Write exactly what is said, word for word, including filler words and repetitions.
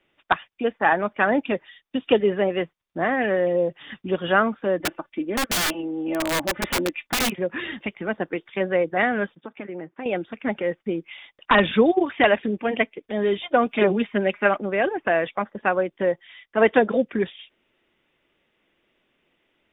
parce que ça annonce quand même que plus que des investissements, euh, l'urgence de sortir là, ben, on, on va s'en occuper. Là. Effectivement, ça peut être très aidant. Là. C'est sûr que les médecins ils aiment ça quand que c'est à jour, c'est à la fine pointe de la technologie. Donc euh, oui, c'est une excellente nouvelle. Ça, je pense que ça va être ça va être un gros plus.